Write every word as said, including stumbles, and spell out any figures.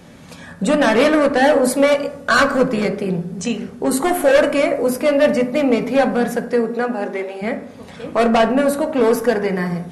जो नारियल होता है उसमें आंख होती है तीन जी, उसको फोड़ के उसके अंदर जितनी मेथी आप भर सकते हो उतना भर देनी है और बाद में उसको क्लोज कर देना है।